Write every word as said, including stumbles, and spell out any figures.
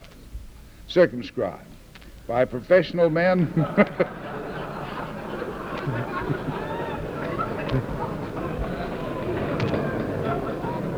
circumscribed by professional men